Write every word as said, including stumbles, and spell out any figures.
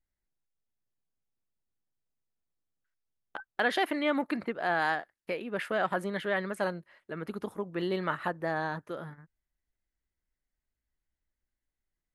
انا شايف ان هي ممكن تبقى كئيبه شويه او حزينه شويه، يعني مثلا لما تيجي تخرج بالليل مع حد هت...